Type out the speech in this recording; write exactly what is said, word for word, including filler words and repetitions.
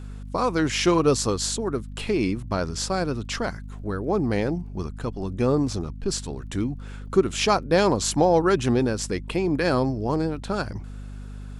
Father showed us a sort of cave by the side of the track where one man, with a couple of guns and a pistol or two, could have shot down a small regiment as they came down one at a time.